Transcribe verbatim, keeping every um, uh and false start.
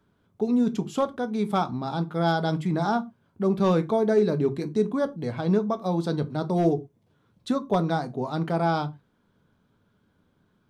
cũng như trục xuất các nghi phạm mà Ankara đang truy nã, đồng thời coi đây là điều kiện tiên quyết để hai nước Bắc Âu gia nhập NATO. Trước quan ngại của Ankara,